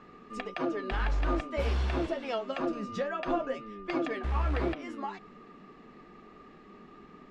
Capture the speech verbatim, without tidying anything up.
to the international stage, sending out love to his general public, featuring Omri is my...